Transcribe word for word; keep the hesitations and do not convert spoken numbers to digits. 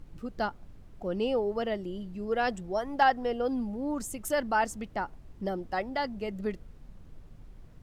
ಅದ್ಭುತ! ಕೊನೇ ಓವರಲ್ಲಿ ಯುವರಾಜ್ ಒಂದಾದ್ಮೇಲೊಂದ್ ಮೂರ್ ಸಿಕ್ಸರ್ ಬಾರ್ಸ್‌ಬಿಟ್ಟ, ನಮ್ ತಂಡ ಗೆದ್ಬಿಡ್ತು.